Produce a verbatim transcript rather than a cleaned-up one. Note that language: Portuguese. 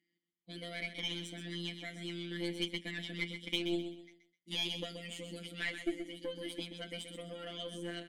Quando eu era criança, a mãe fazia uma receita que ela chama de creme. E aí o bagulho tinha um gosto mais esquisito de todos os tempos, a textura horrorosa.